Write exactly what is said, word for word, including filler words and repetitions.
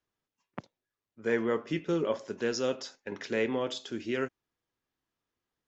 They were people of the desert and clamored to hear